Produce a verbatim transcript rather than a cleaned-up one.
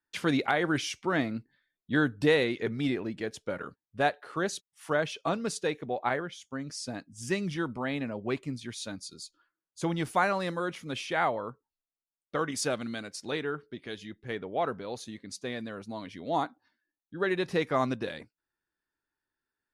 for the Irish Spring, your day immediately gets better. That crisp, fresh, unmistakable Irish Spring scent zings your brain and awakens your senses. So when you finally emerge from the shower thirty-seven minutes later, because you pay the water bill so you can stay in there as long as you want, you're ready to take on the day.